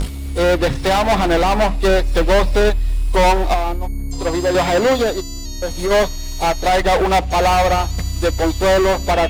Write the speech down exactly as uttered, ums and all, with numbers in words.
eh, deseamos, anhelamos que se goce con uh, nosotros. Vive Dios, aleluya, y Dios uh, traiga una palabra de consuelo para